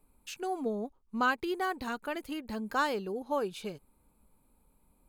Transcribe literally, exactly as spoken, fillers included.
નું મોં માટીના ઢાંકણથી ઢંકાયેલું હોય છે.